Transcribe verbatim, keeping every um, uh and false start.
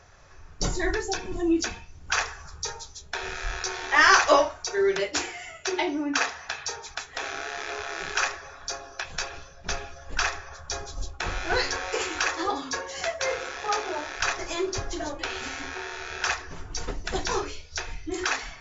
Service up on YouTube. Ah, oh, ruined it. I ruined it. Oh, it's awful and developing. Oh,